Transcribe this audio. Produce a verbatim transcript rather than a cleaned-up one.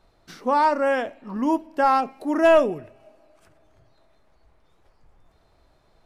Ușoară lupta cu răul.